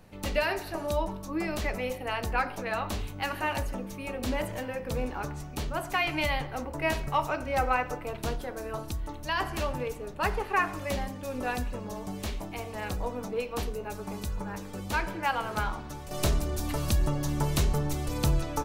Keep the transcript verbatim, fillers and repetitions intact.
De duimpjes omhoog, hoe je ook hebt meegedaan, dankjewel. En we gaan natuurlijk vieren met een leuke winactie. Wat kan je winnen? Een boeket of een D I Y pakket, wat je maar wilt. Laat hieronder weten wat je graag wil winnen. Doe een duimpje omhoog. En uh, over een week wordt de winnaar bekend gemaakt. Dankjewel allemaal.